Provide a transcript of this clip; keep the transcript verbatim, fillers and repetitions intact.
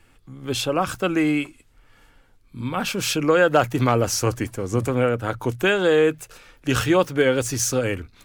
ושלחת לי משהו שלא ידעתי מה לעשות איתו. זאת אומרת, הכותרת לחיות בארץ ישראל.